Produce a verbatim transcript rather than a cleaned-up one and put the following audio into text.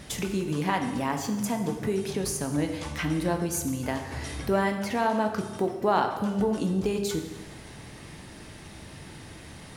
줄이기 위한 야심찬 목표의 필요성을 강조하고 있습니다. 또한 트라우마 극복과 공공임대주